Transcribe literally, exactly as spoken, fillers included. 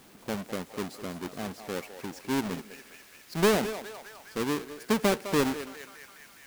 kontra en fullständig ansvarsfriskrivning. Så bra! Så vi stort tack till